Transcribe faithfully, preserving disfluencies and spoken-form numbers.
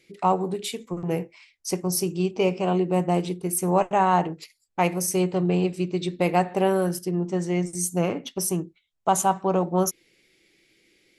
algo do tipo, né? Você conseguir ter aquela liberdade de ter seu horário. Aí você também evita de pegar trânsito e muitas vezes, né? Tipo assim, passar por algumas